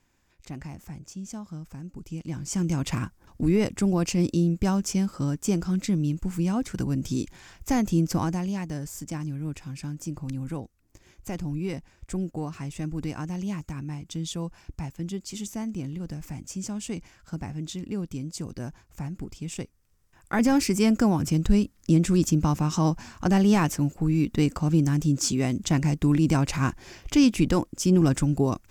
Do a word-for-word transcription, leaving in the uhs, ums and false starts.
展开反倾销和反补贴两项调查。五月，中国称因标签和健康证明不符要求的问题，暂停从澳大利亚的四家牛肉厂商进口牛肉。在同月，中国还宣布对澳大利亚大麦征收 百分之七十三点六 的反倾销税和 百分之六点九 的反补贴税。而将时间更往前推，年初疫情爆发后，澳大利亚曾呼吁对 COVID 十九 起源展开独立调查，这一举动激怒了中国。